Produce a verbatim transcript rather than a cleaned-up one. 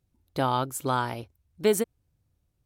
Dogs lie. Visit